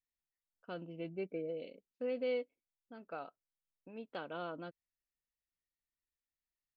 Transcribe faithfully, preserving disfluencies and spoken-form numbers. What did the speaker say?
感じで出て、それで、なんか、見たら、なんか